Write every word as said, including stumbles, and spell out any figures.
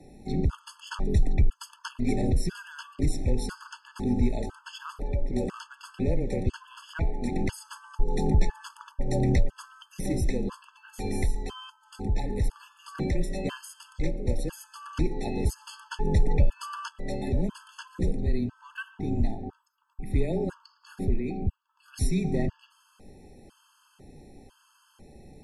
The answer is also to the other. This is the and interest in eight percent the others. I want to very thing now. If you have fully see that